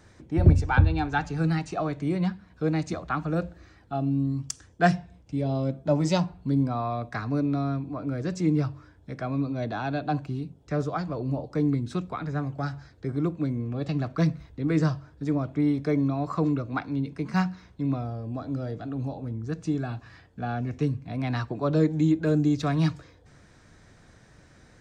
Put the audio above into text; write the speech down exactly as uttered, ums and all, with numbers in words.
Tí mình sẽ bán cho anh em giá chỉ hơn hai triệu ấy tí rồi nhé, hơn hai triệu tám flash. Um, đây thì uh, đầu video mình uh, cảm ơn uh, mọi người rất chi nhiều. Cảm ơn mọi người đã, đã đăng ký theo dõi và ủng hộ kênh mình suốt quãng thời gian vừa qua, từ cái lúc mình mới thành lập kênh đến bây giờ. Nói chung là tuy kênh nó không được mạnh như những kênh khác, nhưng mà mọi người vẫn ủng hộ mình rất chi là là nhiệt tình. Ngày nào cũng có đơn đi đơn đi cho anh em.